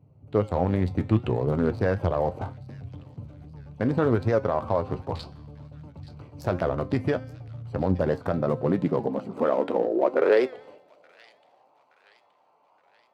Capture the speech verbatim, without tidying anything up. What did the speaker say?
Entonces, a un instituto de la Universidad de Zaragoza. En esa universidad trabajaba su esposo. Salta la noticia, se monta el escándalo político como si fuera otro Watergate.